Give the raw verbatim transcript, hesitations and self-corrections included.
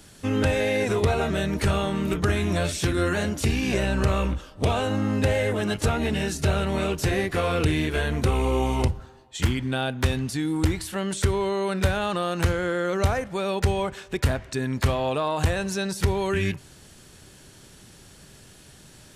May the wellerman come to bring us sugar and tea and rum. One day when the tonguing is done, we'll take our leave and go. She'd not been two weeks from shore when down on her a right whale bore. The captain called all hands and swore he'd